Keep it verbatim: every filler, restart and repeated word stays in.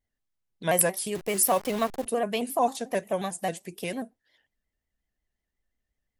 Mas aqui o pessoal tem uma cultura bem forte até para uma cidade pequena.